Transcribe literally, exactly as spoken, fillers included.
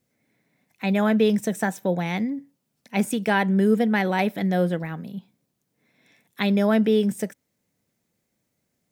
I know I'm being successful when I see God move in my life and those around me. I know I'm being successful